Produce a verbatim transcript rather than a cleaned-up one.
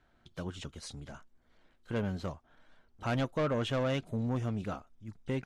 있다고 지적했습니다. 그러면서 반역과 러시아와의 공모 혐의가 육백